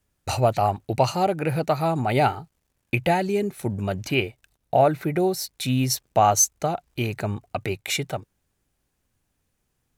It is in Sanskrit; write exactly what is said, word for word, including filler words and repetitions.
भवताम् उपाहारगृहतः मया इटालियन् फुड् मध्ये आल्फिडोस् चीस् पास्ता एकम् अपेक्षितम्।